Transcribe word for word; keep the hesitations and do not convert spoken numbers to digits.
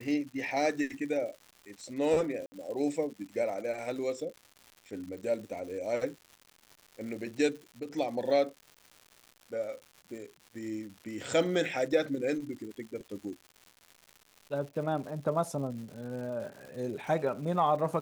هي دي حاجه كده اتس نون يعني معروفه بيتقال عليها هلوسه في المجال بتاع الاي اي، انه بجد بيطلع مرات بيخمن حاجات من عنده كده تقدر تقول. طيب تمام، انت مثلا الحاجه مين عرفك